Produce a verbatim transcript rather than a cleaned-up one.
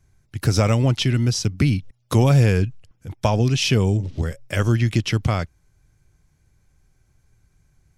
Because I don't want you to miss a beat, go ahead and follow the show wherever you get your podcast.